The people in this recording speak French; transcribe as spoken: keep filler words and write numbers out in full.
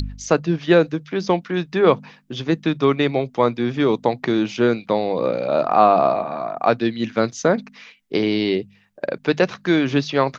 Ça devient de plus en plus dur. Je vais te donner mon point de vue en tant que jeune dans, euh, à, à deux mille vingt-cinq et euh, peut-être que je suis en